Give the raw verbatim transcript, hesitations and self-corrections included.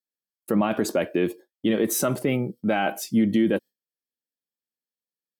from my perspective, you know, it's something that you do that